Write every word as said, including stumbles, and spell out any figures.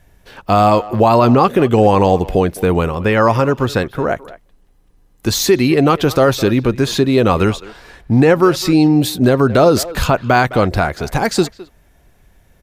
Uh, while I'm not going to go on all the points they went on, they are one hundred percent correct. The city, and not just our city, but this city and others, never seems, never does cut back on taxes. Taxes